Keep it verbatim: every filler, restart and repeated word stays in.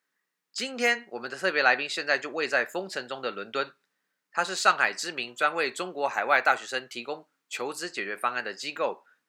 今天我们的特别来宾现在就位在封城中的伦敦，他是上海知名专为中国海外大学生提供求职解决方案的机构